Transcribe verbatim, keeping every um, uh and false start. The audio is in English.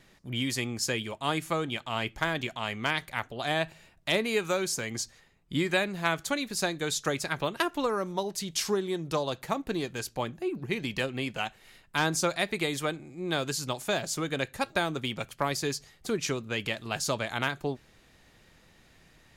using, say, your iPhone, your iPad, your iMac, Apple Air, any of those things, you then have twenty percent go straight to Apple. And Apple are a multi-trillion dollar company at this point. They really don't need that. And so Epic Games went, no, this is not fair. So we're going to cut down the V-Bucks prices to ensure that they get less of it. And Apple